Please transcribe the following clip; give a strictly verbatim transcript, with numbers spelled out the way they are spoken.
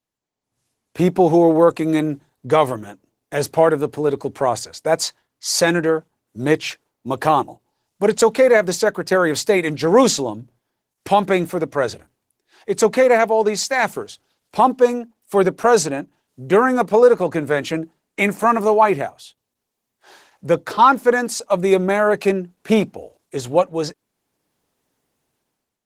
people who are working in government as part of the political process. That's Senator Mitch McConnell. But it's okay to have the Secretary of State in Jerusalem pumping for the president. It's okay to have all these staffers pumping for the president during a political convention in front of the White House. The confidence of the American people is what was